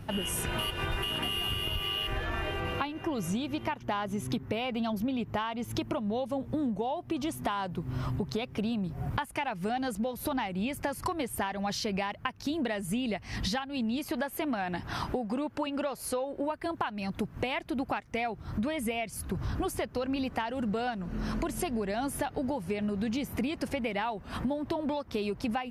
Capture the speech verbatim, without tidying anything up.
Há inclusive cartazes que pedem aos militares que promovam um golpe de Estado, o que é crime. As caravanas bolsonaristas começaram a chegar aqui em Brasília já no início da semana. O grupo engrossou o acampamento perto do quartel do Exército, no setor militar urbano. Por segurança, o governo do Distrito Federal montou um bloqueio que vai